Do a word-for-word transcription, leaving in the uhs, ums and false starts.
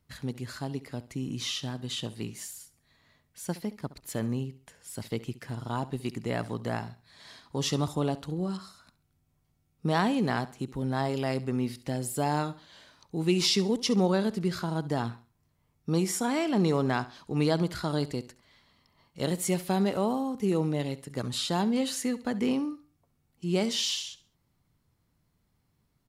איך מגיחה לקראתי אישה בשביס. ספק קפצנית, ספק יקרה בבגדי עבודה, או שמחולת רוח. מאין את? היא פונה אליי במבטא זר, ובישירות שמעוררת בי חרדה. מישראל אני עונה, ומיד מתחרטת. ארץ יפה מאוד, היא אומרת, גם שם יש סרפדים? יש.